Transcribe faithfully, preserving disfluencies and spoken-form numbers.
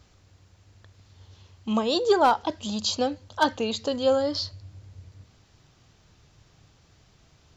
мои дела отлично а ты что делаешь